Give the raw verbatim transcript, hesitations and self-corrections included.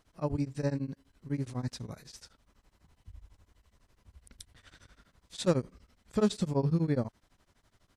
are we then revitalized? So, first of all, who we are.